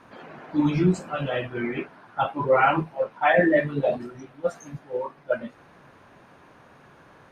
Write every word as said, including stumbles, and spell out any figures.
To use a library, a program or higher level library must import the dictionary.